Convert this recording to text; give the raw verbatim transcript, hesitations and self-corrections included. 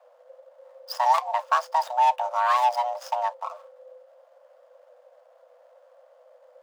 Select the fastest way to Horizon Singapore.